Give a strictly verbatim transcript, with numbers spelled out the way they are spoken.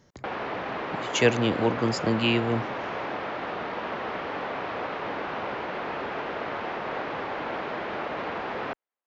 Вечерний Ургант с Нагиевым.